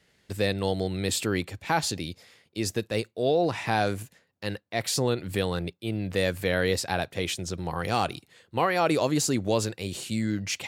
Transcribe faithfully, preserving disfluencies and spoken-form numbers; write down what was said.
their normal mystery capacity is that they all have an excellent villain in their various adaptations of Moriarty. Moriarty obviously wasn't a huge